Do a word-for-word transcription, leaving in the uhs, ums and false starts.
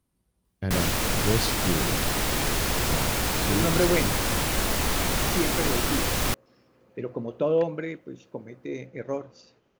And a rescue. Un hombre bueno, siempre lo digo. Pero como todo hombre, pues comete errores.